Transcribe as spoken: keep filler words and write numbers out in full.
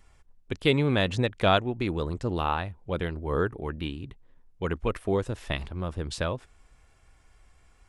But can you imagine that God will be willing to lie, whether in word or deed, or to put forth a phantom of himself?